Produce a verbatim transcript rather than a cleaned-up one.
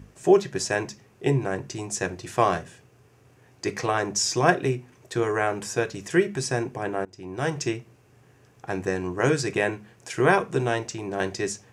forty percent in nineteen seventy-five, declined slightly to around thirty-three percent by nineteen ninety, and then rose again throughout the nineteen nineties